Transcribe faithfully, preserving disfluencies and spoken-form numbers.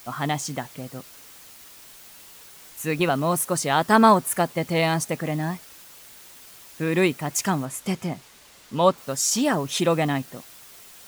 の話だけど。次はもう少し頭を使って提案してくれない？古い価値観は捨てて、もっと視野を広げないと。